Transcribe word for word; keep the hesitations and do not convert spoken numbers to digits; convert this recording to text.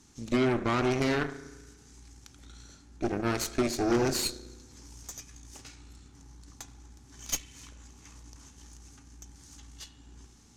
deer body here. Get a nice piece of this.